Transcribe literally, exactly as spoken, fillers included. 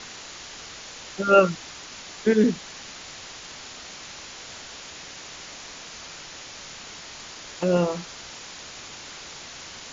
Ờ. Ừm. Ờ.